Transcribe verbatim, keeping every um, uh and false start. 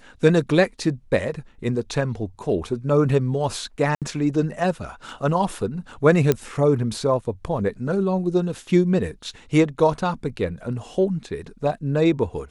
The neglected bed in the temple court had known him more scantily than ever, and often, when he had thrown himself upon it, no longer than a few minutes, he had got up again and haunted that neighbourhood.